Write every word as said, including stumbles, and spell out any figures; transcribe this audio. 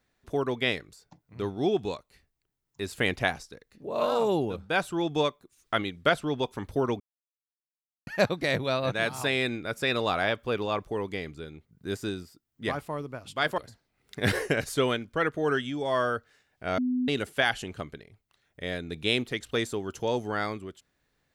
Portal Games. The rule book is fantastic. Whoa. The best rule book, I mean, best rule book from Portal. Okay, well. And that's wow. saying that's saying a lot. I have played a lot of Portal games, and this is, yeah. By far the best. By far. So in Predator, you are uh, in a fashion company, and the game takes place over twelve rounds, which